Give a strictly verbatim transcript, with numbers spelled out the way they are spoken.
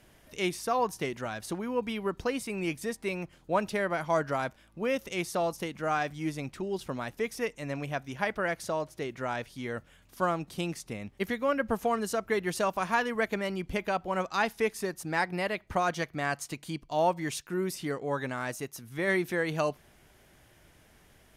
a solid state drive. So we will be replacing the existing one terabyte hard drive with a solid state drive using tools from iFixit, and then we have the HyperX solid state drive here from Kingston. If you're going to perform this upgrade yourself, I highly recommend you pick up one of iFixit's magnetic project mats to keep all of your screws here organized. It's very, very helpful.